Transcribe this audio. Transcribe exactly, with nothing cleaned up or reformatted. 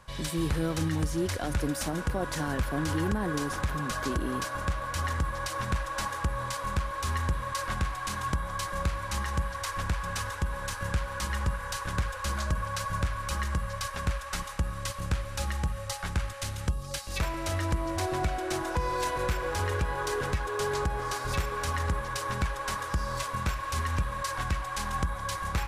Sie hören Musik aus dem Songportal von gemalos punkt de.